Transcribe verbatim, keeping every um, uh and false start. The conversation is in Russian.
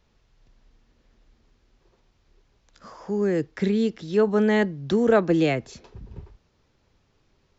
хуе крик ебаная дура блядь